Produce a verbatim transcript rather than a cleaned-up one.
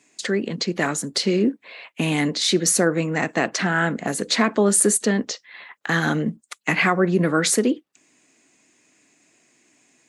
in two thousand two, and she was serving at that time as a chapel assistant um, at Howard University.